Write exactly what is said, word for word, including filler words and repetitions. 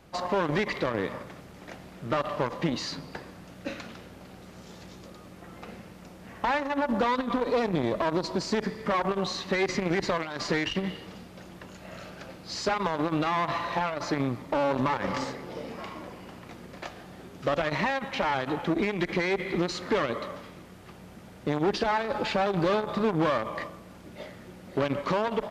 for victory, but for peace. I have not gone into any of the specific problems facing this organization, some of them now harassing all minds. But I have tried to indicate the spirit in which I shall go to the work when called upon